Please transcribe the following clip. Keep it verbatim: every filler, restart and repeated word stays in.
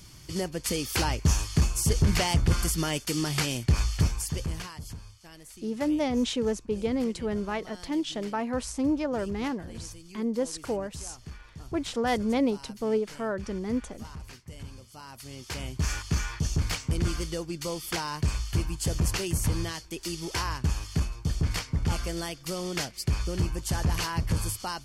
Never take flight. Sitting back with this mic in my hand. Spitting hot. Even then, she was beginning to invite attention by her singular manners and discourse, which led many to believe her demented. And even though we both fly, give each other space and not the evil eye. Acting like grown-ups, don't even try to hide, cause the spot